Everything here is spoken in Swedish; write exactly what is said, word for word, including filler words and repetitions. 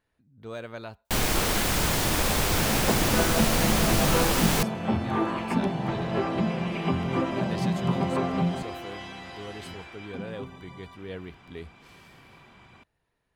Då är det väl att det känns ju långsamt också, för då är det svårt att göra det uppbygget Rhea Ripley.